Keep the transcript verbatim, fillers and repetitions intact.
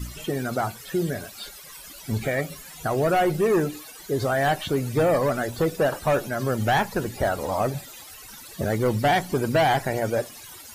in about two minutes. Okay? Now what I do is I actually go and I take that part number and back to the catalog, and I go back to the back. I have that